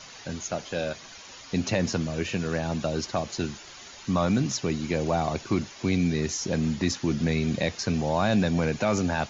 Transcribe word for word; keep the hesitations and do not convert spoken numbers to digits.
and such a intense emotion around those types of moments where you go, wow, I could win this and this would mean X and Y. And then when it doesn't happen,